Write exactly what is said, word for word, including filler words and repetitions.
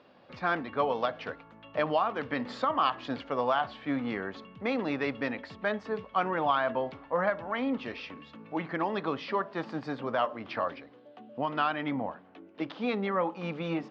Time to go electric. And while there have been some options for the last few years, mainly they've been expensive, unreliable, or have range issues where you can only go short distances without recharging. Well, not anymore. The Kia Niro E V is